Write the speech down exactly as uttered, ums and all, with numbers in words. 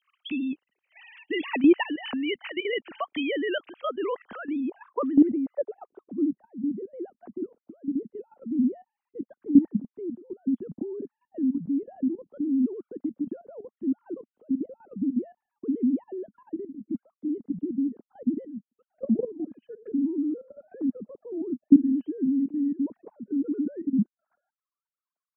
للحديث عن أهمية هذه الاتفاقية للاقتصاد الأسترالي وما الذي ستحققه لتعزيز العلاقات الأسترالية العربية، التقينا بالسيد رولاند جابور المدير الوطني لغرفة التجارة والصناعة الأسترالية العربية، والذي علق على الاتفاقية الجديدة قائلا: طبعا لا شك أن التطور السريع لمصلحة البلدين.